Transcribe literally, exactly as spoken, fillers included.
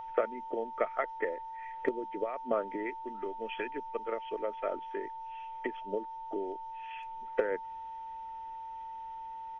पाकिस्तानी कौम का हक है कि वो जवाब मांगे उन लोगों से जो पंद्रह सोलह साल से इस मुल्क को